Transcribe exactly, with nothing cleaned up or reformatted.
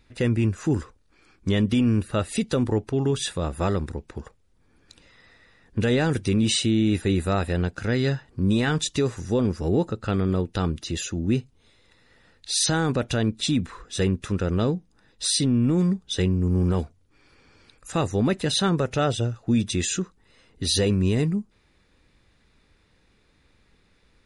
ambin'ny folo ny andininy fa fito amby roapolo sy fa valo amby roapolo. Ndray andro dia nisy vehivavy anankiray niantso teo afovoan'ny vahoaka ka nanao tamin'i Jesosy hoe: sambatra ny kibo izay nitondranao sy ny nono izay nononao. Fa vao maika sambatra aza hoy Jesosy, izay mihaino